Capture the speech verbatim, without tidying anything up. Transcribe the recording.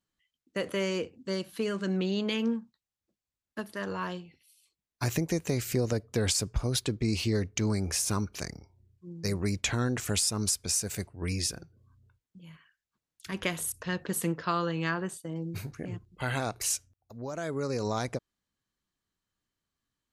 that they they feel the meaning of their life? I think that they feel like they're supposed to be here doing something. Mm. They returned for some specific reason. Yeah. I guess purpose and calling are the same. Yeah. Perhaps. What I really like